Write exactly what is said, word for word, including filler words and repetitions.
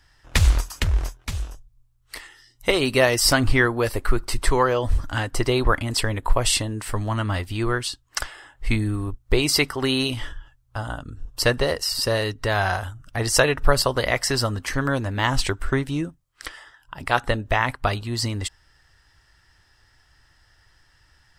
Hey guys, Sung here with a quick tutorial. Uh, today we're answering a question from one of my viewers who basically um, said this, said uh, I decided to press all the X's on the trimmer in the master preview. I got them back by using the